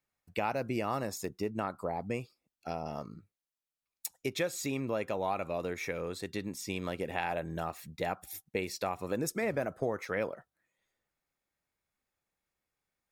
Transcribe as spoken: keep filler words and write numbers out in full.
gotta be honest, it did not grab me. Um, it just seemed like a lot of other shows. It didn't seem like it had enough depth based off of, and this may have been a poor trailer.